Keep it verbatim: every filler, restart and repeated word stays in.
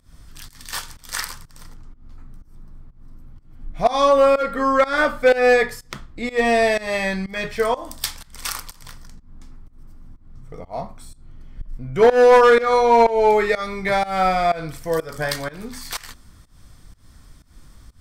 Holographics, Ian Mitchell for the Hawks. Dorio Young Guns for the Penguins.